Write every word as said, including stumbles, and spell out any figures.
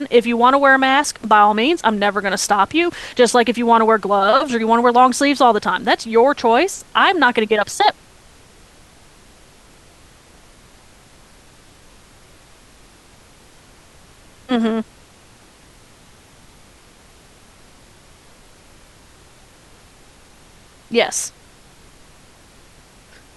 If you want to wear a mask, by all means, I'm never going to stop you. Just like if you want to wear gloves or you want to wear long sleeves all the time. That's your choice. I'm not going to get upset. Mm-hmm. Yes.